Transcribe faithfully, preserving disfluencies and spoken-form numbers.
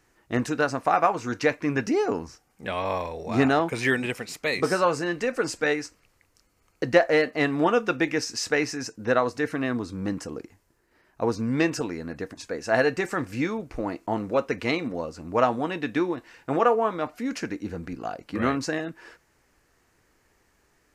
In two thousand five, I was rejecting the deals. Oh, wow. You know? Because you're in a different space. Because I was in a different space. And one of the biggest spaces that I was different in was mentally. I was mentally in a different space. I had a different viewpoint on what the game was and what I wanted to do and, and what I wanted my future to even be like. You right. know what I'm saying?